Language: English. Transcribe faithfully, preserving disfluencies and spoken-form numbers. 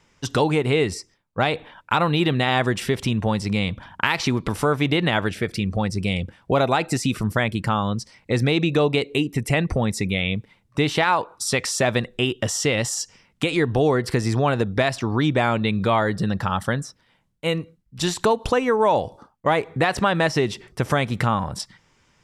Just go get his, right? I don't need him to average fifteen points a game. I actually would prefer if he didn't average fifteen points a game. What I'd like to see from Frankie Collins is maybe go get eight to ten points a game, dish out six, seven, eight assists, get your boards because he's one of the best rebounding guards in the conference, and just go play your role, right? That's my message to Frankie Collins.